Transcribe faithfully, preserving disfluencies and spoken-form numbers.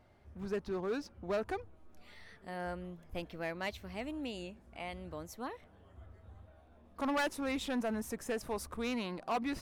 Vous êtes heureuse? Welcome. Um, thank you very much for having me, and bonsoir. Congratulations on a successful screening. Obviously